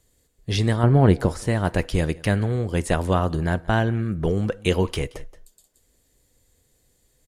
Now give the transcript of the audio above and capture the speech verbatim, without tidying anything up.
Généralement, les corsaires attaquaient avec canons, réservoirs de napalm, bombes et roquettes.